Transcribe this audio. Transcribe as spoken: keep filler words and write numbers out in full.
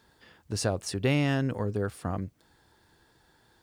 the South Sudan, or they're from